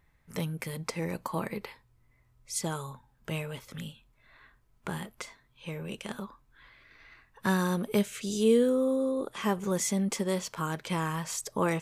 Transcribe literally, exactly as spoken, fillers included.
than good to record, so bear with me. But here we go. Um, if you have listened to this podcast, or if